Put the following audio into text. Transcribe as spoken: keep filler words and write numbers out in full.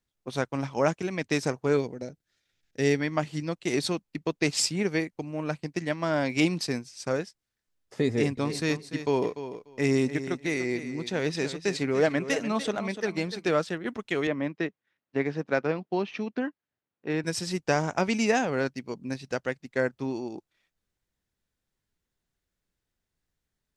O sea, con las horas que le metes al juego, ¿verdad? Eh, me imagino que eso tipo te sirve como la gente llama game sense, ¿sabes? Sí, sí. Entonces, tipo, eh, yo creo que muchas veces eso te sirve. Obviamente, no solamente el game se te va a servir, porque obviamente, ya que se trata de un juego shooter, eh, necesitas habilidad, ¿verdad? Tipo, necesitas practicar tu,